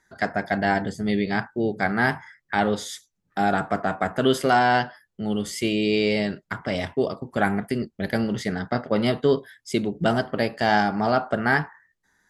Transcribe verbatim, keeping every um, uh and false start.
kata-kata dosen bimbing aku karena harus eh, rapat-rapat terus lah ngurusin apa ya aku aku kurang ngerti mereka ngurusin apa pokoknya tuh sibuk banget mereka malah pernah